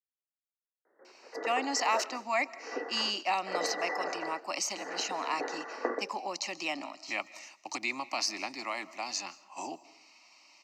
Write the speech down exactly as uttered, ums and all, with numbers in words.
Join us after work y um, nós vai continuar com a celebração aqui de ocho da noite. Yeah. Porque di mapas di Land Royal Plaza. Oh.